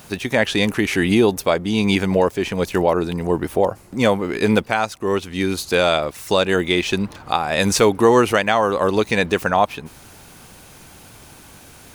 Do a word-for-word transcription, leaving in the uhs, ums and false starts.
that you can actually increase your yields by being even more efficient with your water than you were before. You know, in the past, growers have used uh, flood irrigation, uh, and so growers right now are, are looking at different options.